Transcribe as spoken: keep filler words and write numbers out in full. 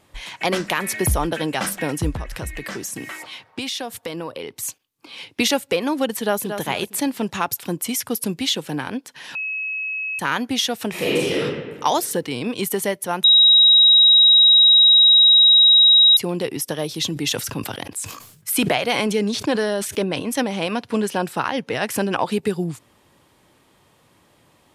einen ganz besonderen Gast bei uns im Podcast begrüßen. Bischof Benno Elbs. Bischof Benno wurde zweitausenddreizehn von Papst Franziskus zum Bischof ernannt, Zahnbischof von Pfälzerwald. Außerdem ist er seit zwanzig der österreichischen Bischofskonferenz. Sie beide eint ja nicht nur das gemeinsame Heimatbundesland Vorarlberg, sondern auch ihr Beruf.